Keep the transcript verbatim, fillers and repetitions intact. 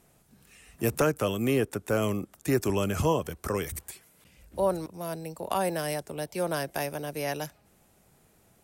Ja taitaa olla niin, että tämä on tietynlainen haaveprojekti. On. Mä oon niin kuin aina ajatellut, että jonain päivänä vielä